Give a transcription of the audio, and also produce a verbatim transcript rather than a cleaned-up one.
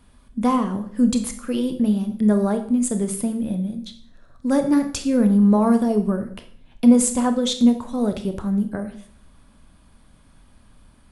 Thou, who didst create man in the likeness of the same image, let not tyranny mar thy work, and establish inequality upon the earth.